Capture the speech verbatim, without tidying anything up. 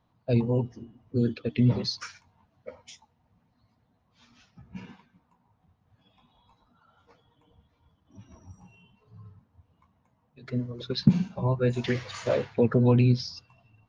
I hope you are getting this. You can also see how vegetables by photo bodies